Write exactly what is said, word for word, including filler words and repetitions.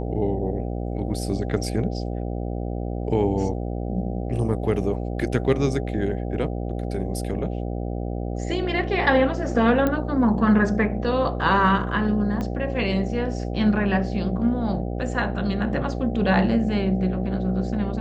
o, o gustos de canciones. O no me acuerdo. ¿Qué- ¿Te acuerdas de qué era lo que teníamos que hablar? Sí, mira que habíamos estado hablando como con respecto a algunas preferencias en relación como, pues, a- también a temas culturales de, de lo que nosotros tenemos